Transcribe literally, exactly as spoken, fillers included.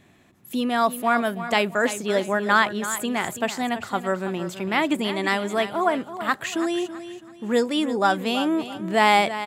female form of diversity. Like, we're not used to seeing that, especially on a cover of a mainstream magazine. And I was like, oh, I'm actually really loving that